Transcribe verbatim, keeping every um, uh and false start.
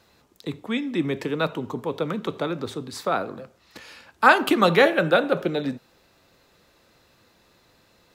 e quindi mettere in atto un comportamento tale da soddisfarle, anche magari andando a penalizzare